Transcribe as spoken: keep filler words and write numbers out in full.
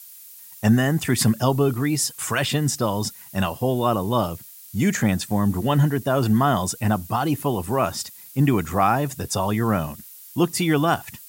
And then through some elbow grease, fresh installs, and a whole lot of love, you transformed one hundred thousand miles and a body full of rust into a drive that's all your own. Look to your left.